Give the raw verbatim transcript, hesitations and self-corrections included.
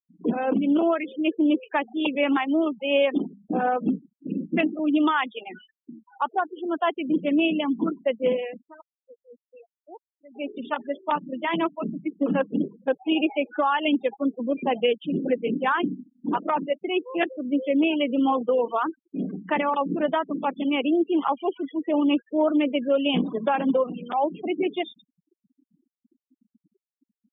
minore și nesemnificative, mai mult de uh, pentru imagine. Aproape jumătate din femeile în vârstă de șaptesprezece șaptezeci și patru de ani au fost supuse hărțuirii sexuale începând cu vârsta de cincisprezece ani. Aproape trei sferturi din femeile din Moldova care au prădat un partener intim au fost supuse unei forme de violență. Doar în două mii nouăsprezece